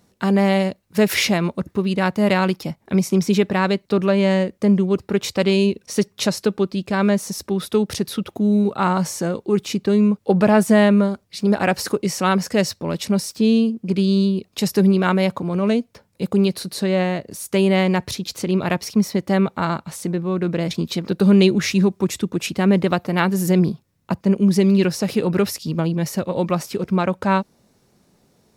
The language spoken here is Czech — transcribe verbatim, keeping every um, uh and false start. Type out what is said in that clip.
a ne ve všem odpovídá té realitě. A myslím si, že právě tohle je ten důvod, proč tady se často potýkáme se spoustou předsudků a s určitým obrazem, řekněme, arabsko-islámské společnosti, kdy často vnímáme jako monolit, jako něco, co je stejné napříč celým arabským světem a asi by bylo dobré říct, že do toho nejužšího počtu počítáme devatenáct zemí. A ten územní rozsah je obrovský. Bavíme se o oblasti od Maroka